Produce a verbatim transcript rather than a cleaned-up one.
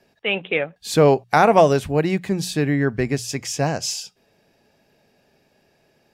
Thank you. So out of all this, what do you consider your biggest success?